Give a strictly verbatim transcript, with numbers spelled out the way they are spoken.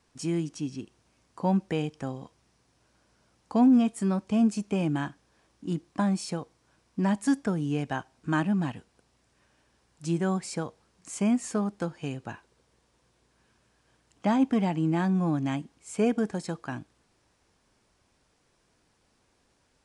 じゅういちじ、金平糖。今月の展示テーマ、一般書、夏といえば〇〇。児童書、戦争と平和。ライブラリ南郷内西部図書館。